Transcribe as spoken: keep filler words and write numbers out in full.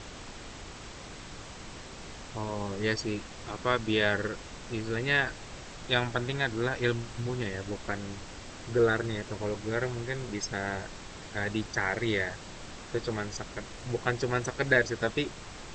Oh iya sih, apa biar istilahnya yang penting adalah ilmunya ya, bukan gelarnya itu. Kalau gelar mungkin bisa eh, dicari ya. Itu cuman seked, bukan cuman sekedar sih, tapi